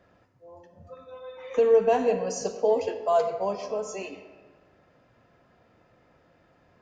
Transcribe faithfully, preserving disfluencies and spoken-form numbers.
The rebellion was supported by the bourgeoisie.